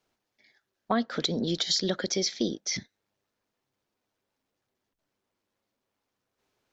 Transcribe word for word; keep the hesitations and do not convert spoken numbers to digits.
Why couldn't you just look at his feet?